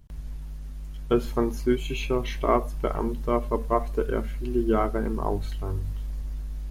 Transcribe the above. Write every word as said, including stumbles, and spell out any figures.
Als französischer Staatsbeamter verbrachte er viele Jahre im Ausland.